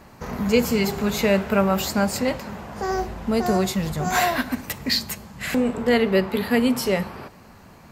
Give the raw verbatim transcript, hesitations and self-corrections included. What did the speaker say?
Дети здесь получают права в шестнадцать лет. Мы этого очень ждем. Да, ребят, переходите